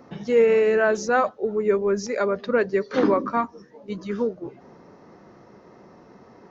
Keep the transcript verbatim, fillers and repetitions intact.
Gereza ubuyobozi abaturage kubaka Igihugu